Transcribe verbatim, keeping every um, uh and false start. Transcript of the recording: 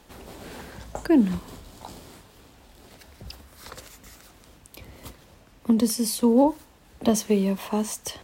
Genau. Und es ist so, dass wir ja fast